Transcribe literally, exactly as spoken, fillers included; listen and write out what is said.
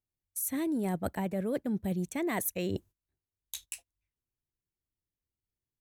Saniya baƙa da roɗin fari tana tsaye.